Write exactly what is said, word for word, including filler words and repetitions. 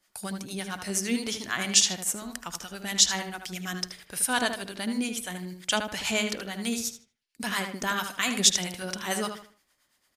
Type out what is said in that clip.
aufgrund ihrer persönlichen Einschätzung auch darüber entscheiden, ob jemand befördert wird oder nicht, seinen Job behält oder nicht, behalten darf, eingestellt wird. Also